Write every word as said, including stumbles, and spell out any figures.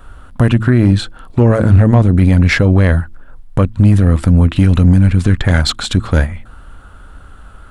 By degrees, Laura and her mother began to show wear, but neither of them would yield a minute of their tasks to Clay.